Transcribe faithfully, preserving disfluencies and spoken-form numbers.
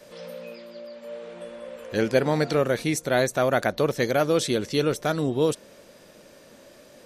El termómetro registra a esta hora catorce grados y el cielo está nuboso.